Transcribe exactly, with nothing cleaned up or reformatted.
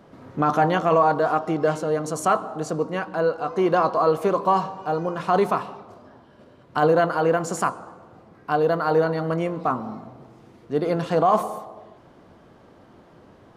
Makanya kalau ada akidah yang sesat disebutnya al-aqidah atau al-firqah al-munharifah. Aliran-aliran sesat, aliran-aliran yang menyimpang. Jadi inhiraf